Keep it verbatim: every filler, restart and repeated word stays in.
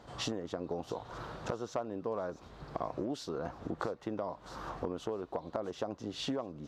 新田乡公所，他是三年多来啊无时无刻听到我们所有的广大的乡亲希望你